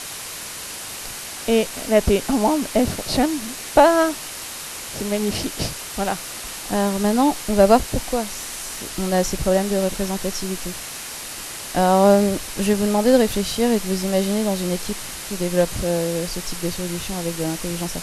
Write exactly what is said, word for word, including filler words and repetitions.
Et la télécommande, elle fonctionne pas. C'est magnifique. Voilà. Alors maintenant, on va voir pourquoi on a ces problèmes de représentativité. Alors, euh, je vais vous demander de réfléchir et de vous imaginer dans une équipe qui développe euh, ce type de solution avec de l'intelligence artificielle.